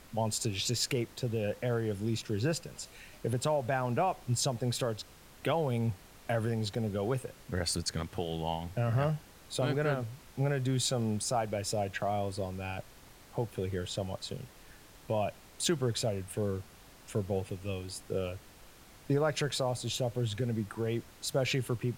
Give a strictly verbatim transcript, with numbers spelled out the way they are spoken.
wants to just escape to the area of least resistance. If it's all bound up and something starts going, everything's going to go with it. The rest of it's going to pull along. Uh-huh. Yeah. So I'm going to I'm going to do some side-by-side trials on that, hopefully here somewhat soon. But super excited for for both of those. The the electric sausage stuffer is going to be great, especially for people